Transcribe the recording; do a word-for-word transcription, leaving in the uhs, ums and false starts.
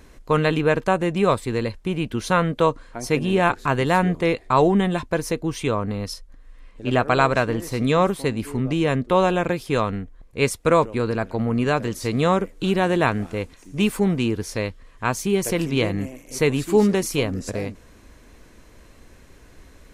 Con la libertad de Dios y del Espíritu Santo, seguía adelante aún en las persecuciones. Y la palabra del Señor se difundía en toda la región. Es propio de la comunidad del Señor ir adelante, difundirse. Así es el bien, se difunde siempre.